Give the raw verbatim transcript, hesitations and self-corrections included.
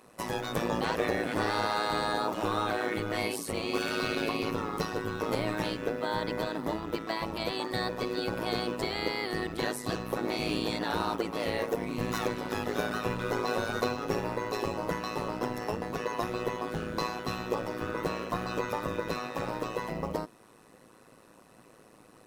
No matter how hard it may seem, there ain't nobody gonna hold you back. Ain't nothing you can't do. Just look for me and I'll be there for you.